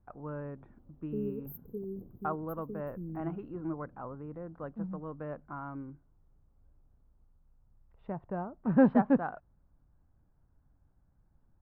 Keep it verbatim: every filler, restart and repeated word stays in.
would be a little bit, and I hate using the word elevated, like just mm-hmm. a little bit um, chefed up. Chefed up.